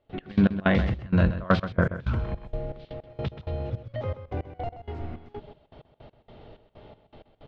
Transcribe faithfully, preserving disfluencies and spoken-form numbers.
between the light and the dark area.